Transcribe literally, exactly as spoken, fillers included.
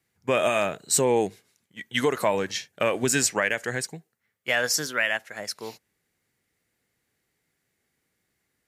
But uh, so you, you go to college. Uh, was this right after high school? Yeah, this is right after high school.